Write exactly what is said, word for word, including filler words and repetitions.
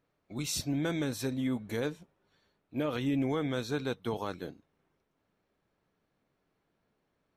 Wissen ma mazal yugad neɣ yenwa mazal ad d-uɣalen.